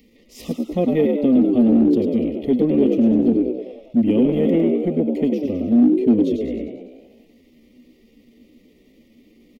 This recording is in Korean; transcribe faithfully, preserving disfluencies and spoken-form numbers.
삭탈했던 반작을 되돌려주는 등 명예를 회복해주라는 교지를